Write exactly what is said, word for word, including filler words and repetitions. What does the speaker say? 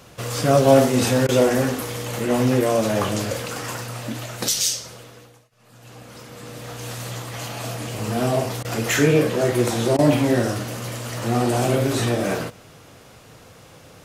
See how long these hairs are here? We don't need all that here. So now I treat it like it's his own hair growing out of his head.